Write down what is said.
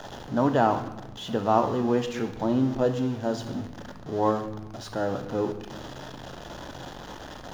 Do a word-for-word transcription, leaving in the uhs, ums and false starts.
No doubt, she devoutly wished her plain, pudgy husband wore a scarlet coat.